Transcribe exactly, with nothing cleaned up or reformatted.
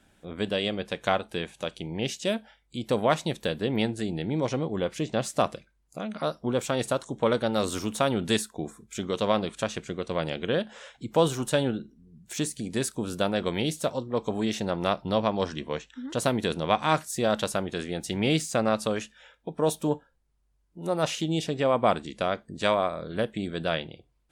wydajemy te karty w takim mieście i to właśnie wtedy między innymi możemy ulepszyć nasz statek. Tak? A ulepszanie statku polega na zrzucaniu dysków przygotowanych w czasie przygotowania gry i po zrzuceniu wszystkich dysków z danego miejsca odblokowuje się nam na nowa możliwość. Mhm. Czasami to jest nowa akcja, czasami to jest więcej miejsca na coś. Po prostu no nasz silniejszek działa bardziej, tak? Działa lepiej i wydajniej.